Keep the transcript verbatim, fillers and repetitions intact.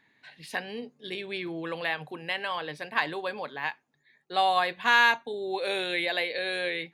ฉันรีวิวโรงแรมคุณแน่นอนเลย ฉันถ่ายรูปไว้หมดแล้ว รอยผ้าปูเอย อะไรเอย